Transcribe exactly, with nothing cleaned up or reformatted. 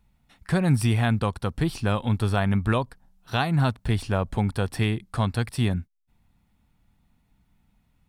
können Sie Herrn Doktor Pichler unter seinem Blog reinhardpichler punkt a t kontaktieren.